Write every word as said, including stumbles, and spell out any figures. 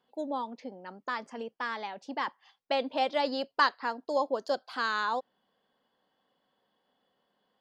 กูมองถึงน้ำตาลชลิตาแล้วที่แบบเป็นเพชรระยิบปักทั้งตัวหัวจดเท้า